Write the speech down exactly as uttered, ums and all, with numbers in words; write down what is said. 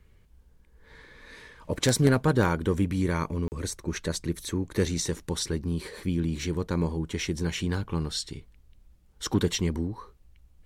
Občas mě napadá, kdo vybírá onu hrstku šťastlivců, kteří se v posledních chvílích života mohou těšit z naší náklonnosti. Skutečně Bůh?